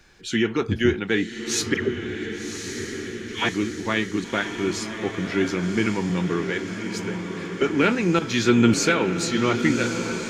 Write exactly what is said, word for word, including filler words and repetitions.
So you've got to do it in a very why it goes, why it goes back to this Occam's razor minimum number of entities thing. But learning nudges in themselves, you know, I think that